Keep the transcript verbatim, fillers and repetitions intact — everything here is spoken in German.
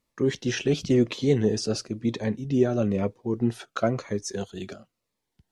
Durch die schlechte Hygiene ist das Gebiet ein idealer Nährboden für Krankheitserreger.